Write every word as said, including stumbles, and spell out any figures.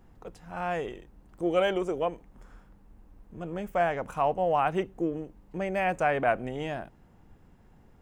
ก็ใช่กูก็เลยรู้สึกว่ามันไม่แฟร์กับเขาปะวะที่กูไม่แน่ใจแบบนี้อ่ะ